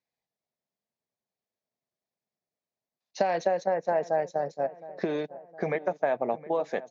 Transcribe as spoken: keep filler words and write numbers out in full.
ใช่ ๆ ๆ ๆ ๆ ๆ ๆ คือ คือเม็ดกาแฟพอเราคั่วเสร็จ